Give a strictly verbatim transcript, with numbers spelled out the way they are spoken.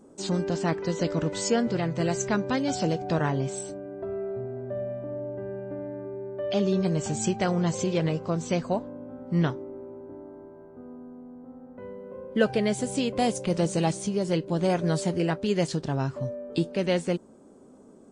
presuntos actos de corrupción durante las campañas electorales. ¿El I N E necesita una silla en el Consejo? No. Lo que necesita es que desde las sillas del poder no se dilapide su trabajo, y que desde el